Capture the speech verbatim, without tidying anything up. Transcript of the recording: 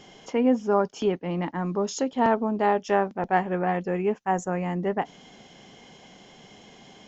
رابطه ذاتی بین انباشت کربن در جو و بهره‌برداری فزاینده و